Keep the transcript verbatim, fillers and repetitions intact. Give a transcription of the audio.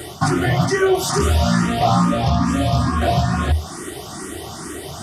to make you